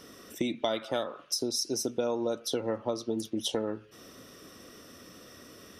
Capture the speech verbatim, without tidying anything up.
Defeat by Countess Isabel led to her husband's return.